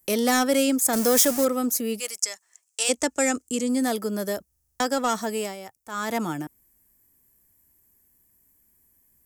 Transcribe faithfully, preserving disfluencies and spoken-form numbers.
എല്ലാവരെയും സന്തോഷപൂർവ്വം സ്വീകരിച്ച് ഏത്തപ്പഴം ഇരിഞ്ഞു നൽകുന്നത് പതാകവാഹകയായ താരമാണ്.